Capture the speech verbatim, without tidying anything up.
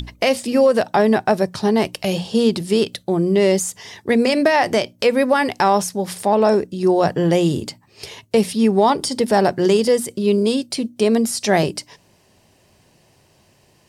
If you're the owner of a clinic, a head vet or nurse, remember that everyone else will follow your lead. If you want to develop leaders, you need to demonstrate